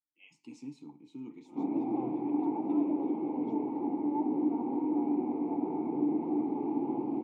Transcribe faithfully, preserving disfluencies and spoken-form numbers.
¿Qué es eso? Eso es lo que sucede.